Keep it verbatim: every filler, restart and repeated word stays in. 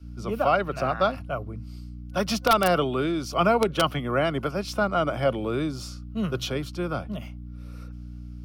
They're the favourites, nah, aren't they? They'll win. They just don't know how to lose. I know we're jumping around here, but they just don't know how to lose. Hmm. The Chiefs, do they? Yeah.